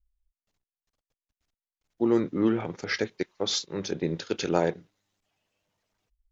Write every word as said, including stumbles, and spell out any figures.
Kohle und Öl haben versteckte Kosten, unter denen Dritte leiden.